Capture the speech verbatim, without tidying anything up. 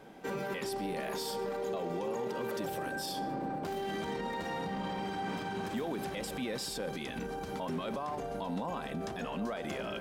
S B S, a world of difference. You're with S B S Serbian, on mobile, online and on radio.